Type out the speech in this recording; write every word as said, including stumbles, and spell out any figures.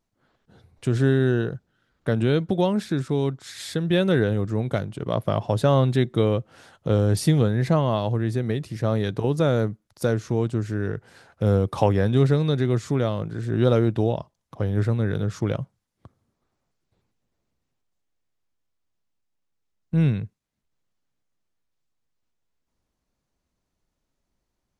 就是感觉不光是说身边的人有这种感觉吧，反正好像这个呃新闻上啊，或者一些媒体上也都在在说，就是呃考研究生的这个数量就是越来越多啊，考研究生的人的数量。嗯